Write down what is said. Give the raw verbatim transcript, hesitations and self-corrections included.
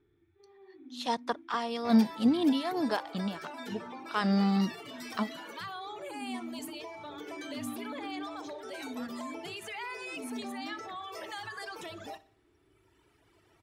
Shutter Island ini dia nggak ini ya, Kak, bukan ap